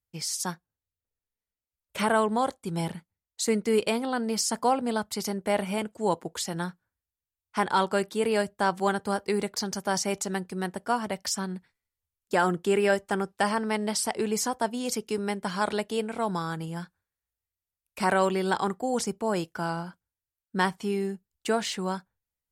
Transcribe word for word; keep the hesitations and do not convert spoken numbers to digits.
Englannissa. Carol Mortimer syntyi Englannissa kolmilapsisen perheen kuopuksena. Hän alkoi kirjoittaa vuonna tuhatyhdeksänsataaseitsemänkymmentäkahdeksan ja on kirjoittanut tähän mennessä yli sata viisikymmentä Harlekin-romaania. Carolilla on kuusi poikaa, Matthew, Joshua,